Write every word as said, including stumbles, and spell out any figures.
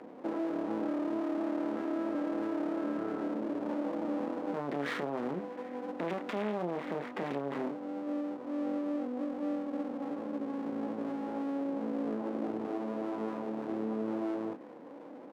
Doucement, le calme s'installe en vous.